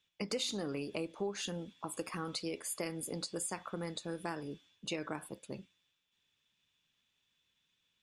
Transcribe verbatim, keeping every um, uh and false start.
Additionally, a portion of the county extends into the Sacramento Valley geographically.